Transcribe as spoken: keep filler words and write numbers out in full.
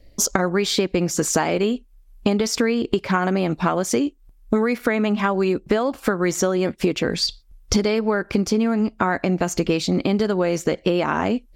are reshaping society, industry, economy, and policy, and reframing how we build for resilient futures. Today, we're continuing our investigation into the ways that A I